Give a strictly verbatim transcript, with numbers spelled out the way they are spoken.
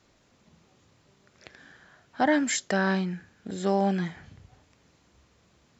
рамштайн зоны